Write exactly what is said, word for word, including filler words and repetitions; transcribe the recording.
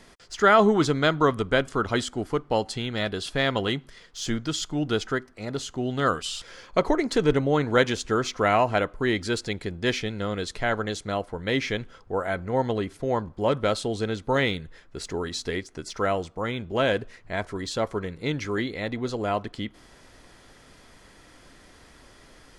Strow, who was a member of the Bedford High School football team, and his family sued the school district and a school nurse. According to the Des Moines Register, Strow had a pre-existing condition known as cavernous malformation, or abnormally formed blood vessels in his brain. The story states that Strow's brain bled after he suffered an injury and he was allowed to keep